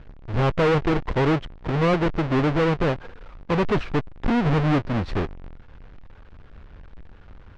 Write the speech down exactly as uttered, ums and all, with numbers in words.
যাতায়াতের খরচ ক্রমাগত বেড়ে যাওয়াটা আমাকে সত্যিই ভাবিয়ে তুলছে।